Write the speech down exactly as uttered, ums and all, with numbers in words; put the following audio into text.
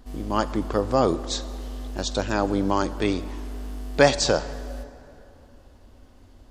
We might be provoked as to how we might be better